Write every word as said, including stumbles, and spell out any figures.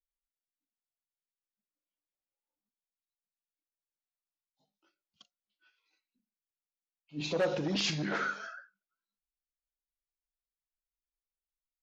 Que história triste, viu?